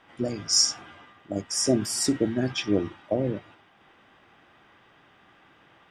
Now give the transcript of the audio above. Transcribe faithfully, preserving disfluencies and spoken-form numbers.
place, like some supernatural aura.